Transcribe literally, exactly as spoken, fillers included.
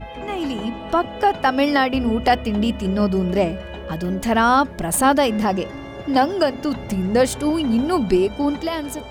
ಇಲ್ಲಿ ಪಕ್ಕ ತಮಿಳ್ನಾಡಿನ ಊಟ ತಿಂಡಿ ತಿನ್ನೋದು ಅಂದ್ರೆ ಅದೊಂಥರ ಪ್ರಸಾದ ಇದ್ಹಾಗೆ. ನಂಗಂತೂ ತಿಂದಷ್ಟೂ ಇನ್ನೂ ಬೇಕೂಂತ್ಲೇ ಅನ್ಸುತ್ತೆ.